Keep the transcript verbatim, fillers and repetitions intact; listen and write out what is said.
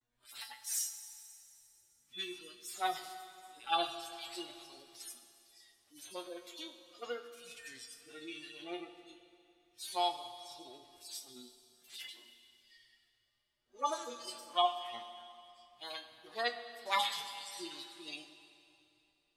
to the top of the house. And so there are two other features that are needed in order to solve some issue. One of them is the rock hammer, and the red flashes you see is being